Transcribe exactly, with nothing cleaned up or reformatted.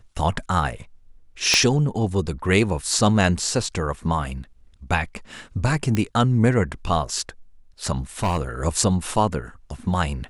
thought I, shone over the grave of some ancestor of mine, back, back in the unmirrored past, some father of some father of mine,